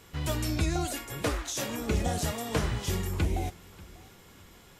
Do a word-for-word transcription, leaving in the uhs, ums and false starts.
The music puts you in a zone.